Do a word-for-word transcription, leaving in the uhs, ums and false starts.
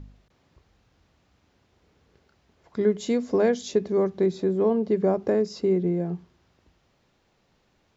включи флэш четвертый сезон девятая серия